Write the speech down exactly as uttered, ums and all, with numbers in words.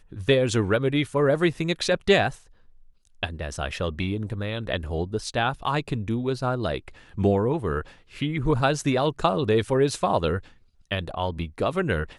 There's a remedy for everything except death. And as I shall be in command and hold the staff, I can do as I like. Moreover, he who has the alcalde for his father, and I'll be governor,